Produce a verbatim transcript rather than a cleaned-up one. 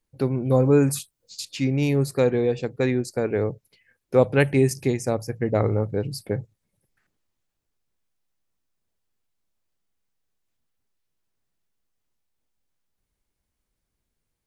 तुम नॉर्मल चीनी यूज कर रहे हो या शक्कर यूज कर रहे हो, तो अपना टेस्ट के हिसाब से फिर डालना फिर उस पे।